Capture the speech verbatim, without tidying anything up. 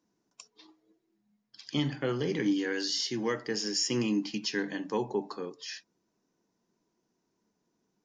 In her later years she worked as a singing teacher and vocal coach.